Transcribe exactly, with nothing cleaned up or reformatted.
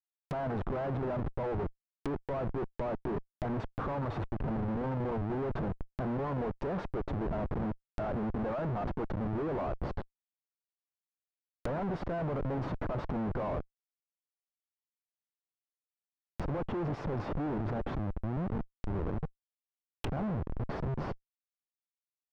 plan is gradually unfolded, bit by bit by bit, and this promise is becoming more and more real to them, and more and more desperate to be open uh, in, in their own hearts, but to be realized. They understand what it means to trust in God. So what Jesus says here is actually really, really challenging. He says,